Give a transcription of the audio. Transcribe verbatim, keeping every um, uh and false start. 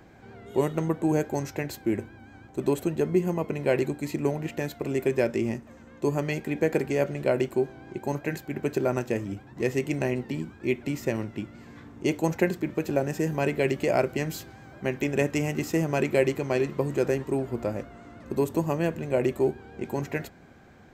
Point number two है constant speed. तो दोस्तों जब भी हम अपनी गाड़ी को किसी लॉन्ग डिस्टेंस पर लेकर जाते हैं तो हमें कृपया करके अपनी गाड़ी को एक कांस्टेंट स्पीड पर चलाना चाहिए, जैसे कि नाइन्टी, एट्टी, सेवेंटी। एक कांस्टेंट स्पीड पर चलाने से हमारी गाड़ी के आरपीएम्स मेंटेन रहते हैं, जिससे हमारी गाड़ी का माइलेज बहुत ज़्यादा इंप्रूव होता है। तो दोस्तों हमें अपनी गाड़ी को एक कांस्टेंट